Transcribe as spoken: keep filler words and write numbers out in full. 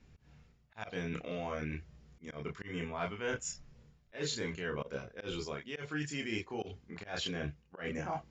happen on, you know, the premium live events. Edge didn't care about that. Edge was like, yeah, free T V, cool, I'm cashing in right now.